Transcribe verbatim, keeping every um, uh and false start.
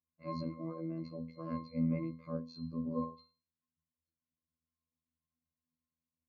as an ornamental plant in many parts of the world.